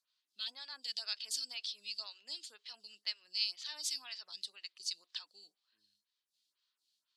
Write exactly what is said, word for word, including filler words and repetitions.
만연한 데다가 개선의 기미가 없는 불평등 때문에 사회생활에서 만족을 느끼지 못하고